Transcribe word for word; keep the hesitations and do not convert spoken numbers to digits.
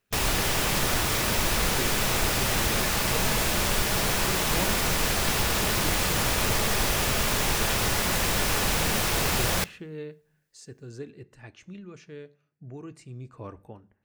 سه تا ضلع تکمیل باشه، برو تیمی کار کن.